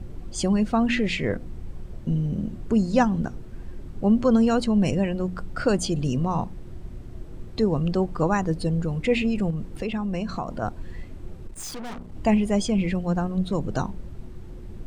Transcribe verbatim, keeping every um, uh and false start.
行为方式是嗯不一样的。我们不能要求每个人都客气礼貌，对我们都格外的尊重，这是一种非常美好的期望，但是在现实生活当中做不到。